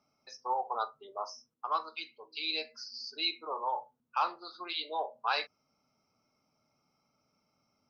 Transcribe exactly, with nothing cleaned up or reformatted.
テストを行っています。Amazfit ティーレックススリー Pro のハンズフリーのマイク